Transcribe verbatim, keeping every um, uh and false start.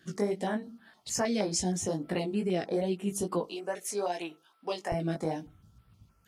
Urteetan, zaila izan zen trenbidea eraikitzeko inbertsioari buelta ematea.